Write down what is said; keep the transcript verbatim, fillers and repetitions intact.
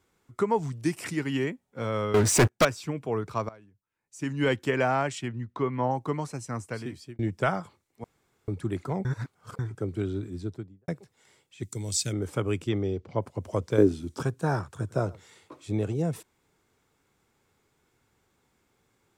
Comment vous décririez euh, cette passion pour le travail ? C'est venu à quel âge ? C'est venu comment ? Comment ça s'est installé ? C'est, c'est venu tard, ouais. Comme tous les camps, comme tous les autodidactes. J'ai commencé à me fabriquer mes propres prothèses très tard, très tard. Je n'ai rien fait.